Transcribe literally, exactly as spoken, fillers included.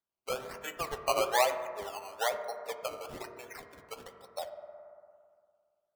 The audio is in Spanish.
Los distritos de Paraguay y de Uruguay completan los dieciocho distritos en total.